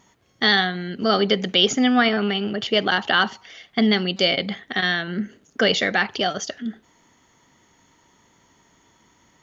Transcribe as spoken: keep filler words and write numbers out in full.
Um, well, we did the basin in Wyoming, which we had left off, and then we did um, Glacier back to Yellowstone.